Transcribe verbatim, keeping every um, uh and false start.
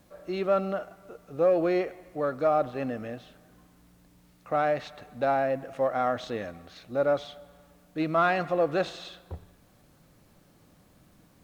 Even though we were God's enemies, Christ died for our sins. Let us be mindful of this